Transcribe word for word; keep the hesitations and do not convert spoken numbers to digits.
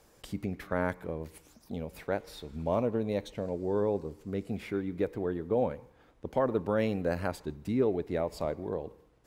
keeping track of, you know, threats, of monitoring the external world, of making sure you get to where you're going. The part of the brain that has to deal with the outside world